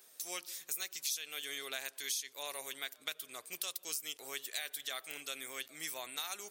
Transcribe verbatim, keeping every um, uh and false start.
volt. Ez nekik is egy nagyon jó lehetőség arra, hogy meg be tudnak mutatkozni, hogy el tudják mondani, hogy mi van náluk.